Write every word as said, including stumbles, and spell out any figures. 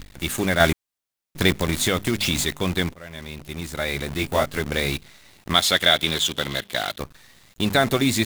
I funerali di tre poliziotti uccisi contemporaneamente in Israele dei quattro ebrei massacrati nel supermercato. Intanto l'ISIS